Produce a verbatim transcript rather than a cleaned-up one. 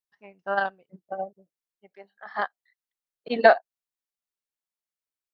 En toda mi en toda mi mi piel, ajá. Y lo